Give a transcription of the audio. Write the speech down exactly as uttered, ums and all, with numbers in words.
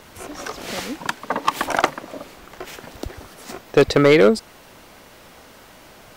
This is pretty. The tomatoes?